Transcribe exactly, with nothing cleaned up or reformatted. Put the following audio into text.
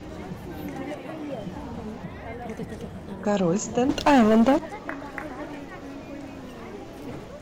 Король стенд Айленда.